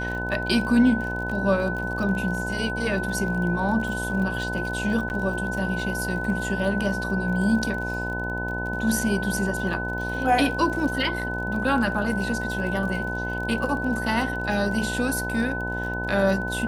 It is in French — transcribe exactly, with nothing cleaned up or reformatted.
euh, est connu pour, euh, pour, comme tu disais, euh, tous ses monuments, toute son architecture, pour euh, toute sa richesse culturelle, gastronomique, tous ces, tous ces aspects-là. Ouais. Et au contraire, donc là on a parlé des choses que tu regardais, et au contraire, euh, des choses que euh, tu